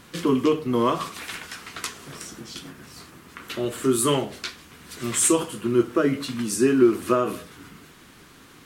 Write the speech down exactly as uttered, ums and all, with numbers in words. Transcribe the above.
תולדות נוח, en faisant en sorte de ne pas utiliser le vav